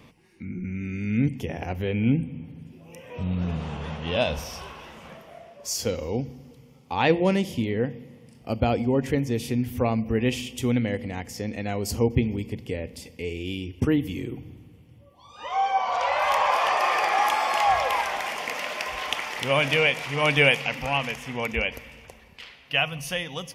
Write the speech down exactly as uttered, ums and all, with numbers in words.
Mm, Gavin? Mm, yes. So, I want to hear about your transition from British to an American accent, and I was hoping we could get a preview. He won't do it. He won't do it. I promise he won't do it. Gavin, say, let's